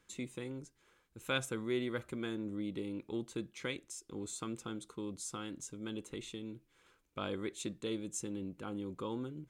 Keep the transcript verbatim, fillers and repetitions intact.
two things. The first, I really recommend reading Altered Traits, or sometimes called Science of Meditation, by Richard Davidson and Daniel Goleman.